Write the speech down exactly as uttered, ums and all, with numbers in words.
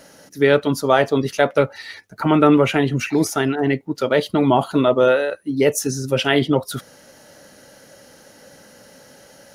wird und so weiter. Und ich glaube, da, da kann man dann wahrscheinlich am Schluss ein, eine gute Rechnung machen, aber jetzt ist es wahrscheinlich noch zu